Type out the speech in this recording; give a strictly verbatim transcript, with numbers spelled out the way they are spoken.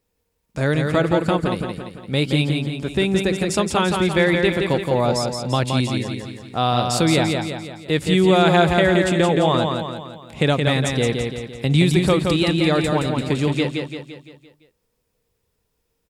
They're an They're incredible, incredible company, company, making, making the things that can sometimes be very difficult for us much easier. Uh, uh, so yeah, so yeah. if you uh, have hair that you don't want, hit up Manscaped and use the code D N V R twenty because you'll get